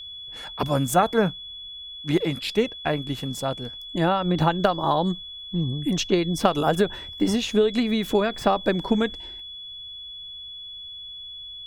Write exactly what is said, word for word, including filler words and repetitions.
Aber ein Sattel, wie entsteht eigentlich ein Sattel? Ja, mit Hand am Arm mhm. entsteht ein Sattel. Also das ist wirklich, wie vorher gesagt, beim Kummet,